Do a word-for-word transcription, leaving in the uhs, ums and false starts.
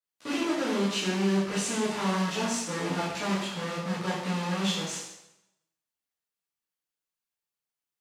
We give the nature you perceive how unjustly you have charged me with neglecting your wishes.